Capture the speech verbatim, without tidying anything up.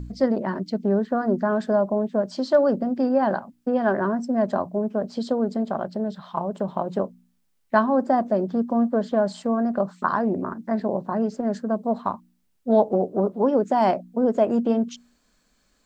这里啊，就比如说你刚刚说到工作，其实我已经毕业了，毕业了，然后现在找工作，其实我已经找了真的是好久好久。然后在本地工作是要说那个法语嘛，但是我法语现在说的不好，我我我我有在，我有在一边